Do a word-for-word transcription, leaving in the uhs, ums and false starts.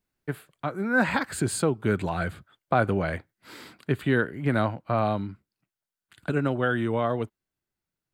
If uh, and the Hex is so good live, by the way. If you're, you know, um, I don't know where you are with